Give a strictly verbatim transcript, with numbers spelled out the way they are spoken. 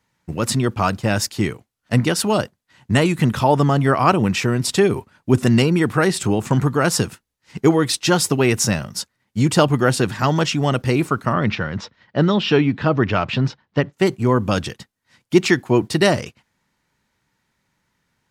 what's in your podcast queue. And guess what? Now you can call them on your auto insurance too with the Name Your Price tool from Progressive. It works just the way it sounds. You tell Progressive how much you want to pay for car insurance, and they'll show you coverage options that fit your budget. Get your quote today.